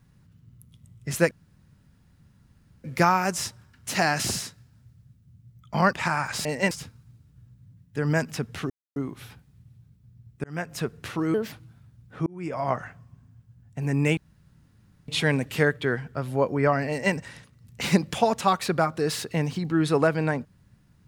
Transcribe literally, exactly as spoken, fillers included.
is that God's tests aren't passed. And they're meant to prove. They're meant to prove who we are and the nature and the character of what we are. And, and, and Paul talks about this in Hebrews eleven nineteen.